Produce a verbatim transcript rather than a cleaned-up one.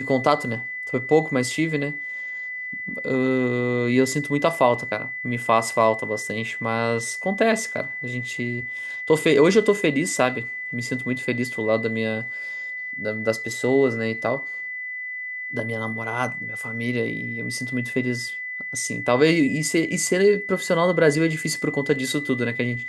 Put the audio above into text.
contato, né? Foi pouco, mas tive, né? Ah, e eu sinto muita falta, cara. Me faz falta bastante, mas acontece, cara. A gente. Tô fe... Hoje eu tô feliz, sabe? Me sinto muito feliz do lado da minha... da- das pessoas, né, e tal. Da minha namorada, da minha família, e eu me sinto muito feliz, assim. Talvez. E ser, e ser profissional no Brasil é difícil por conta disso tudo, né? Que a gente